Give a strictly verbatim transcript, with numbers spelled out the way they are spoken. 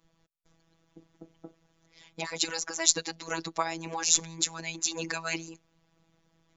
Я хочу рассказать, что ты дура тупая, не можешь мне ничего найти, не говори.